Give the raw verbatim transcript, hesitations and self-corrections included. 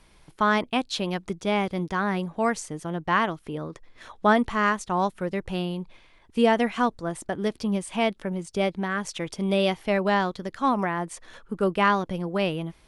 fine etching of the dead and dying horses on a battlefield, one past all further pain, the other helpless but lifting his head from his dead master to neigh a farewell to the comrades who go galloping away in a